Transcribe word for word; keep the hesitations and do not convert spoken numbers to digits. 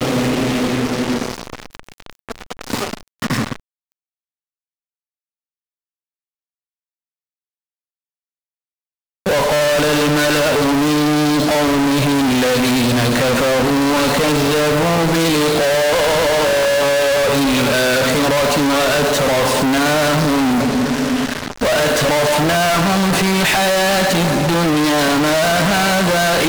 وقال الملأ من قومه الذين كفروا وكذبوا بلقاء الآخرة وأترفناهم وأترفناهم في الحياة الدنيا ما هذا